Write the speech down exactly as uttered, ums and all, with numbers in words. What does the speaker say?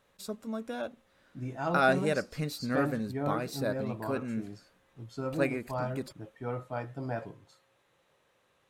something like that. The uh, he had a pinched nerve in his bicep, in and he couldn't observing play the fire that purified the metals.